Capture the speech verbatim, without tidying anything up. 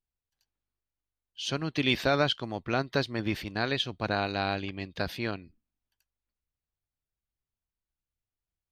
Son utilizadas como plantas medicinales o para la alimentación.